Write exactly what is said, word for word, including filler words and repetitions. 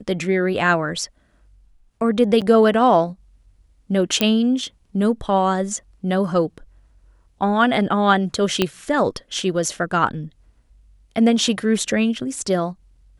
the dreary hours. Or did they go at all? No change, no pause, no hope. On and on till she felt she was forgotten. And then she grew strangely still,